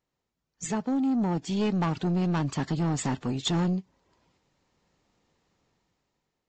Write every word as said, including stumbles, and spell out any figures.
زبان مادی مردم منطقه آذربایجان